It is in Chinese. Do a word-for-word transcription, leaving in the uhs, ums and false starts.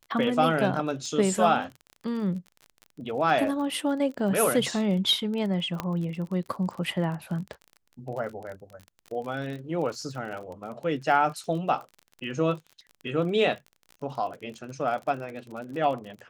他们北方人那个他们吃北方，蒜嗯，以但他外，们说那个没有人吃。四川人吃面的时候也是会空口吃大蒜的。不会不会不会，我们因为我是四川人，我们会加葱吧。比如说，比如说面煮好了，给你盛出来，拌在那个什么料里面